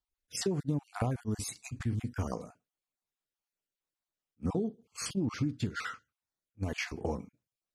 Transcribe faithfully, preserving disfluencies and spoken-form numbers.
Все в нем нравилось и привлекало. «Ну, слушайте ж», — начал он,